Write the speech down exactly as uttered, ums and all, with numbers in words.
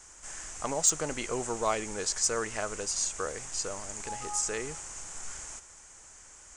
I'm also going to be overriding this because I already have it as a spray, so I'm going to hit save.